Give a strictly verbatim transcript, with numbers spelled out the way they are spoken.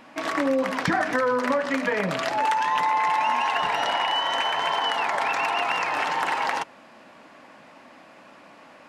Charter Marching Band.